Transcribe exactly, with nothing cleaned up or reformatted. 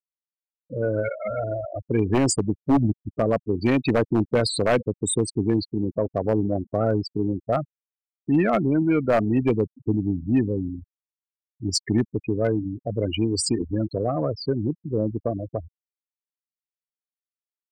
é, a presença do público que está lá presente, vai ter um test ride para pessoas que vêm experimentar o cavalo, montar e experimentar, e além da mídia da televisiva e escrita que vai abranger esse evento lá, vai ser muito grande para nós.